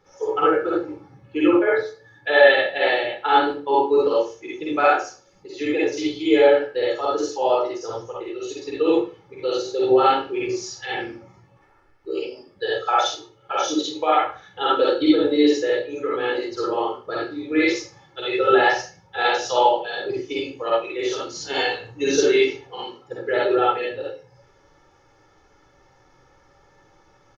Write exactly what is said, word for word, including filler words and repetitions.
for one hundred twenty kilohertz uh, uh, and output of fifteen watts. As you can see here, the hottest spot is on forty-two sixty-two because the one who is um, doing the harsh, harsh switching part. Um, but even this, the increment is around twenty degrees, a little less. Uh, so uh, we think for applications uh, usually on temperature method.